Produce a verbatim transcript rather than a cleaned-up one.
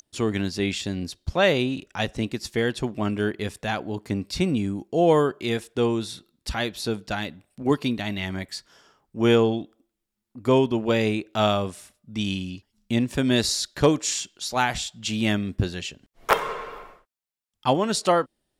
organizations play, I think it's fair to wonder if that will continue or if those types of di- working dynamics will go the way of the infamous coach slash G M position. I want to start